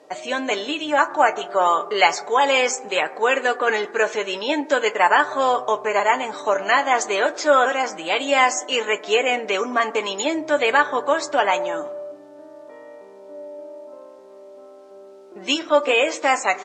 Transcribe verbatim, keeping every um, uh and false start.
del lirio acuático, las cuales, de acuerdo con el procedimiento de trabajo, operarán en jornadas de ocho horas diarias, y requieren de un mantenimiento de bajo costo al año. Dijo que estas acciones